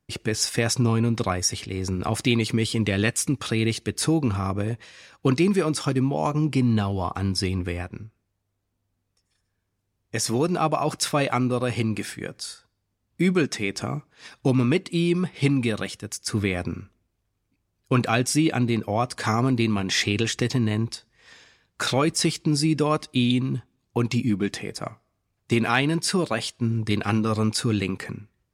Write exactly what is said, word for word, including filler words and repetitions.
ich bis Vers neununddreißig lesen, auf den ich mich in der letzten Predigt bezogen habe und den wir uns heute Morgen genauer ansehen werden. Es wurden aber auch zwei andere hingeführt, Übeltäter, um mit ihm hingerichtet zu werden. Und als sie an den Ort kamen, den man Schädelstätte nennt, kreuzigten sie dort ihn und die Übeltäter, den einen zur Rechten, den anderen zur Linken.